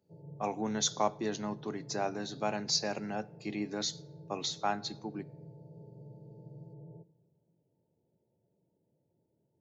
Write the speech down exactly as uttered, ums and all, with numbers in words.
Algunes còpies no autoritzades varen ser-ne adquirides pels fans i publicades.